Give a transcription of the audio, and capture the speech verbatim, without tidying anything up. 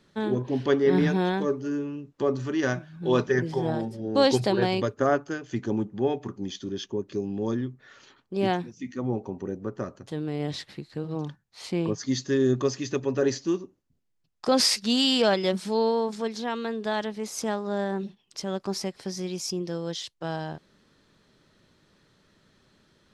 o acompanhamento Aham. pode, pode variar. Ou Uhum, até exato. com, Pois com puré de também, batata, fica muito bom, porque misturas com aquele molho e yeah, também fica bom com puré de batata. também acho que fica bom. Sim. Conseguiste, conseguiste apontar isso tudo? Consegui, olha, vou, vou-lhe já mandar a ver se ela, se ela consegue fazer isso ainda hoje para